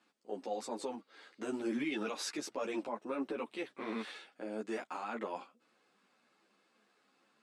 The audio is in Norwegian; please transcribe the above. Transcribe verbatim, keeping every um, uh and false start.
omtales han som den lynraske sparringpartneren til Rocky. Mm. Det er da